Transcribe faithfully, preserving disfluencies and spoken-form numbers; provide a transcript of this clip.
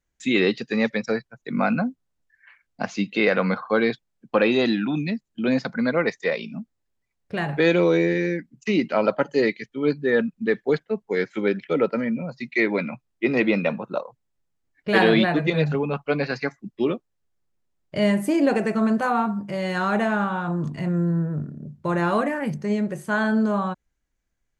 Sí, de hecho tenía pensado esta semana, así que a lo mejor es por ahí del lunes, lunes a primera hora esté ahí, ¿no? Claro. Pero eh, sí, a la parte de que subes de, de puesto, pues sube el suelo también, ¿no? Así que bueno, viene bien de ambos lados. Pero Claro, ¿y tú claro, tienes claro. algunos planes hacia futuro? Eh, sí, lo que te comentaba, eh, ahora, mm, em, por ahora estoy empezando.